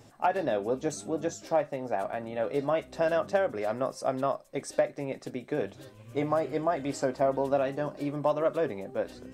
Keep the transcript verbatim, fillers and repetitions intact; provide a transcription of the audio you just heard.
I don't know. We'll just we'll just try things out, and you know, it might turn out terribly. I'm not I'm not expecting it to be good. It might it might be so terrible that I don't even bother uploading it. But